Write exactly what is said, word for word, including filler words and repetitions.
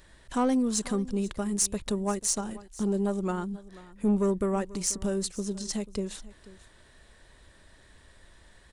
Carling was accompanied by Inspector Whiteside and another man, whom Wilbur rightly supposed was a detective.